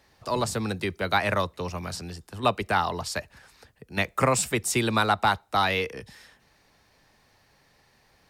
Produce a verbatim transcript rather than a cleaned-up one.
olla semmoinen tyyppi, joka erottuu somessa, niin sitten sulla pitää olla se, ne CrossFit-silmäläpät tai